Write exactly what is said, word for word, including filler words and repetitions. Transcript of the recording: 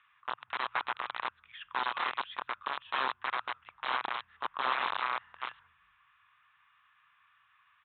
polskiej szkoły już się zakończył.